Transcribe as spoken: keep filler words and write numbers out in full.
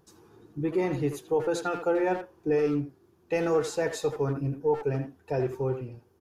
Began his professional career playing tenor saxophone in Oakland, California.